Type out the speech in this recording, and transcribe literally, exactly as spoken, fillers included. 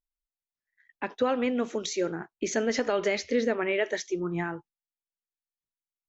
Actualment no funciona i s'han deixat els estris de manera testimonial.